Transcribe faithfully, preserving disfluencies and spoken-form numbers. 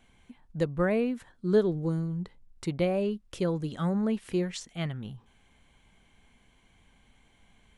The brave little wound today kill the only fierce enemy.